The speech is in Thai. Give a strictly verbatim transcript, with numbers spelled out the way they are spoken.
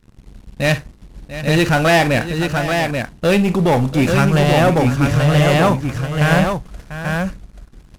เนี่ยไม่ใช่ครั้งแรกเนี่ยไม่ใช่ครั้งแรกเนี่ยเอ้ยนี่กูบอกมึงกี่ครั้งแล้วบอกกี่ครั้งแล้วกี่ครั้งแล้วฮะ